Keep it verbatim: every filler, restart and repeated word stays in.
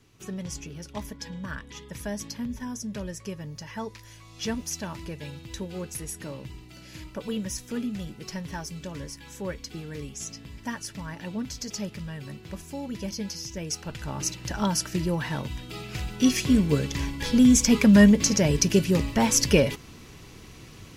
The ministry has offered to match the first ten thousand dollars given to help jumpstart giving towards this goal. But we must fully meet the ten thousand dollars for it to be released. That's why I wanted to take a moment before we get into today's podcast to ask for your help. If you would, please take a moment today to give your best gift.